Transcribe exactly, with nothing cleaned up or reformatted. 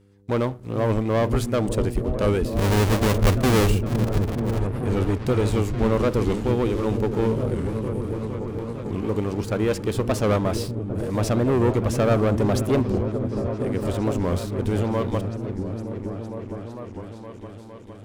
Bueno, nos, vamos, nos va a presentar muchas dificultades. Los partidos, esos victorias, esos buenos ratos de juego, yo creo un poco eh, lo que nos gustaría es que eso pasara más, eh, más a menudo, que pasara durante más tiempo, eh, que fuésemos más, que tuviésemos más, más